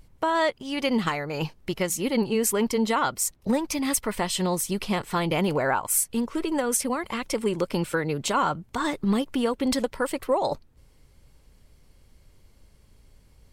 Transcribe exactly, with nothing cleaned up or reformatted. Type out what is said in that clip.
But you didn't hire me because you didn't use LinkedIn Jobs. LinkedIn has professionals you can't find anywhere else, including those who aren't actively looking for a new job, but might be open to the perfect role.